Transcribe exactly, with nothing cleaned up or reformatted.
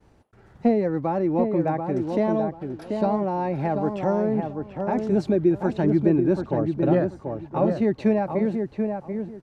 Hey everybody, welcome, hey everybody, back, to welcome channel. back to the channel. Sean and I have, returned. I have returned. Actually, this may be the first Actually, time you've been to this course, but I was, I was here two and a half years. Here two and a half years.